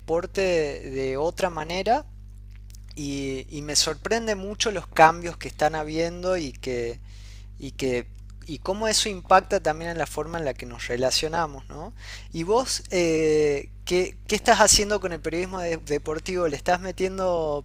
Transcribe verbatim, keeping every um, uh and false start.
porte de, de otra manera y, y me sorprende mucho los cambios que están habiendo y que, y que y cómo eso impacta también en la forma en la que nos relacionamos, ¿no? Y vos, eh, ¿qué, qué estás haciendo con el periodismo de, deportivo? ¿Le estás metiendo